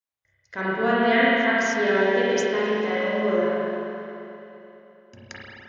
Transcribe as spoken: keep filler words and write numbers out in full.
Kanpoaldean faxia-oken estalita egongo da.